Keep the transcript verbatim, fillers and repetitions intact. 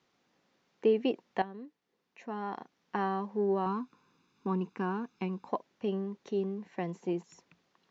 David Tham Chua Ah Huwa Monica and Kwok Peng Kin Francis